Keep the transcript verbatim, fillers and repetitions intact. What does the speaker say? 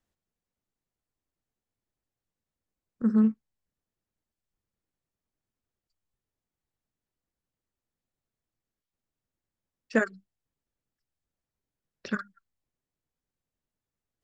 Ujú. Claro, claro.